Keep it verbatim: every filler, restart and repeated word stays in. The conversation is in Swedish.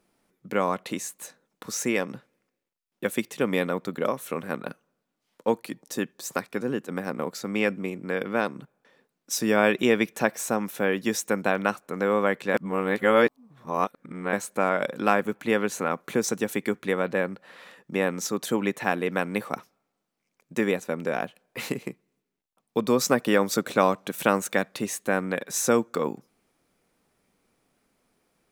bra artist på scen. Jag fick till och med en autograf från henne. Och typ snackade lite med henne också, med min vän. Så jag är evigt tacksam för just den där natten. Det var verkligen ja, nästa liveupplevelserna. Plus att jag fick uppleva den med en så otroligt härlig människa. Du vet vem du är. Och då snackar jag om såklart franska artisten Soko.